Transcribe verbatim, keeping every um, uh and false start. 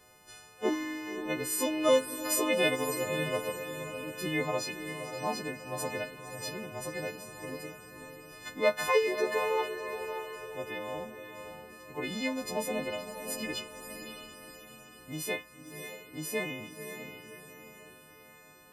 っていう話で、マジで情けない。自分に情けないです。これ別に。うわ、体育かー。待ってよ。これ イーエム 飛ばせないから好きでしょ。にせん。にせん。